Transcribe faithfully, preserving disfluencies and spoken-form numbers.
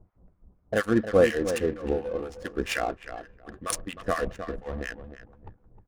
Every player is capable of a super shot, which must be charged beforehand.